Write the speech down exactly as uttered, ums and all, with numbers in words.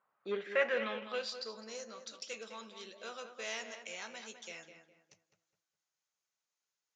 Il fait de nombreuses tournées dans toutes les grandes villes européennes et américaines.